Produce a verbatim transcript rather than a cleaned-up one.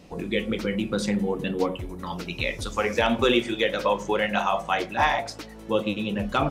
you get me twenty percent more than what you would normally get. So for example, if you get about four and a half, five lakhs working in a company,